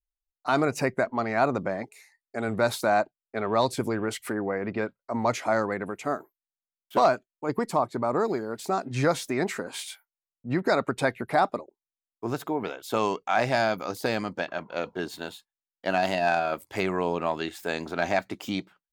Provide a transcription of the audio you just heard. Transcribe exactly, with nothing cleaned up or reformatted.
I'm going to take that money out of the bank and invest that in a relatively risk-free way to get a much higher rate of return. Sure. But like we talked about earlier, it's not just the interest. You've got to protect your capital. Well, let's go over that. So I have, let's say I'm a, a, a business and I have payroll and all these things, and I have to keep